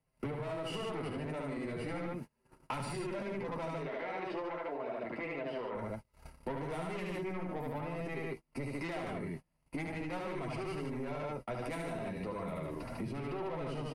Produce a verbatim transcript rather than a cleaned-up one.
Pero para nosotros en esta meditación ha sido tan importante las grandes obras como las pequeñas obras, porque también tiene un componente que es clave, que es brindarle mayor seguridad al que anda en el entorno de la ruta. Y sobre todo cuando son